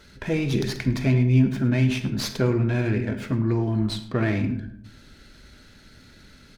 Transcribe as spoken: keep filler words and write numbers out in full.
Pages containing the information stolen earlier from Lorne's brain.